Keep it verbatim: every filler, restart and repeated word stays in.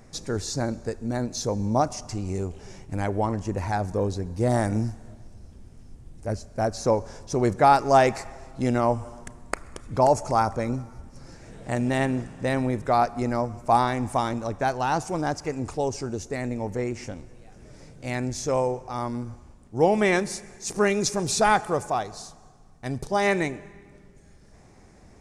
sister sent that meant so much to you, and I wanted you to have those again. That's, that's so, so we've got like, you know, golf clapping, and then, then we've got, you know, fine, fine. Like that last one, that's getting closer to standing ovation. And so um, romance springs from sacrifice and planning.